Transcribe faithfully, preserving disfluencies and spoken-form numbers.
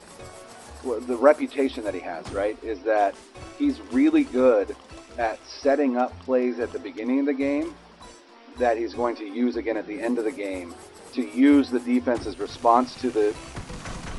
the reputation that he has, right, is that he's really good at setting up plays at the beginning of the game that he's going to use again at the end of the game to use the defense's response to the